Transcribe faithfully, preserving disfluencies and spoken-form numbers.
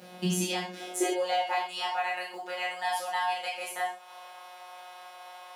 Policía, célula alcaldía para recuperar una zona verde que está